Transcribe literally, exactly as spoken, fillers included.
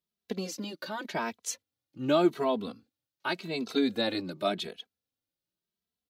company's new contracts. No problem. I can include that in the budget.